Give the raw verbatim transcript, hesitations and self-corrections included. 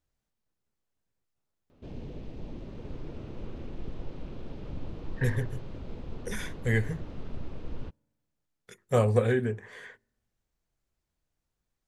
Vallahi öyle.